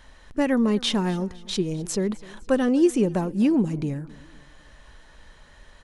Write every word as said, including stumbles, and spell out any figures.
"Better, my child," she answered, "but uneasy about you, my dear."